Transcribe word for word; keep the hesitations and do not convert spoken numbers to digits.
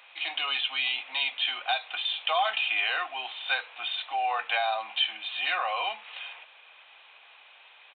What we can do is we need to, at the start here, we'll set the score down to zero.